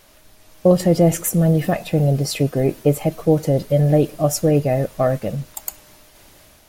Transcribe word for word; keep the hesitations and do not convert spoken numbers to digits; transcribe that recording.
Autodesk's manufacturing industry group is headquartered in Lake Oswego, Oregon.